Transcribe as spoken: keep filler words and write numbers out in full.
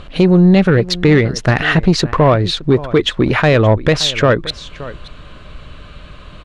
He will never experience that happy surprise with which we hail our best strokes.